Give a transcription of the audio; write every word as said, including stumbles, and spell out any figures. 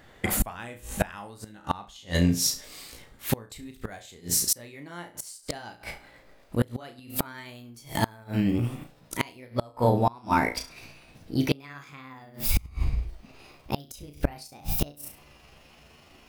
five thousand options for toothbrushes, so you're not stuck with what you find um, at your local Walmart. You can now have a toothbrush that fits